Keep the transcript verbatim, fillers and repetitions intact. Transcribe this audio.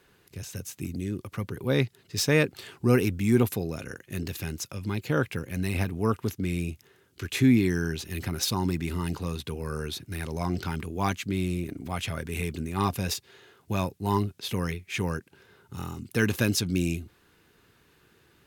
I guess that's the new appropriate way to say it, wrote a beautiful letter in defense of my character. And they had worked with me for two years and kind of saw me behind closed doors. And they had a long time to watch me and watch how I behaved in the office. Well, long story short, um, their defense of me